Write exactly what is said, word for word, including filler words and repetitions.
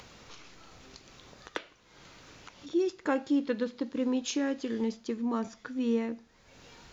есть какие то достопримечательности в москве?